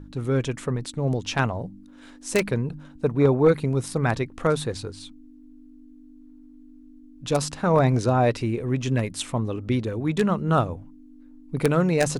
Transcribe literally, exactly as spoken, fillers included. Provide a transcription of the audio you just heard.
diverted from its normal channel. Second, that we are working with somatic processes. Just how anxiety originates from the libido, we do not know. We can only ascertain